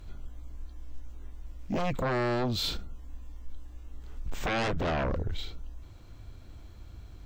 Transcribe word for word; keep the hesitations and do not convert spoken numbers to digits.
equals five dollars.